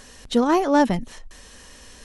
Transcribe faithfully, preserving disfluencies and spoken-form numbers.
July eleventh.